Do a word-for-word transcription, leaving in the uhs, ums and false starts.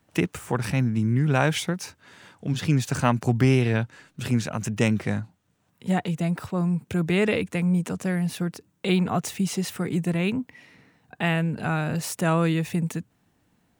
tip voor degene die nu luistert, om misschien eens te gaan proberen, misschien eens aan te denken? Ja, ik denk gewoon proberen. Ik denk niet dat er een soort één advies is voor iedereen. En uh, stel je vindt het